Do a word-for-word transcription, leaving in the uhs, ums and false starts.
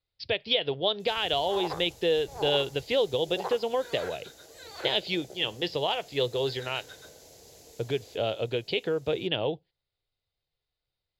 expect, yeah, the one guy to always make the, the, the field goal, but it doesn't work that way. Now, if you, you know, miss a lot of field goals, you're not a good uh, a good kicker, but, you know,